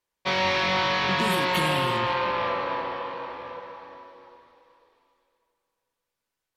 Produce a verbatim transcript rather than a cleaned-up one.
Beat Gang.